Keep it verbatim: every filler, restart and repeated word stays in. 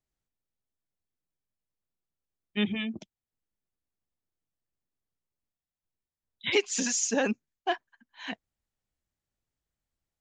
嗯哼，一直升。